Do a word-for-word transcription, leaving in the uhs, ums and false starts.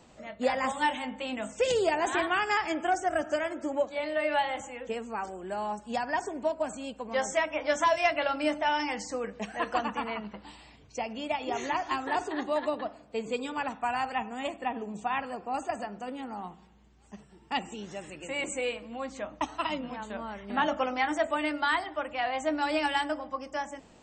Y a la argentino. Sí, a la ¿Ah? semana entró a ese restaurante y tuvo... ¿Quién lo iba a decir? Qué fabuloso. Y hablas un poco así como... Yo, sé que, yo sabía que lo mío estaba en el sur del continente. Shakira, y hablas, hablas un poco... ¿Te enseñó malas palabras nuestras, lunfardo, cosas? Antonio no... Sí, ya sé que sí. Sí, sí, mucho. Ay, mucho. Mi amor, mi amor. Además, los colombianos se ponen mal porque a veces me oyen hablando con un poquito de acento.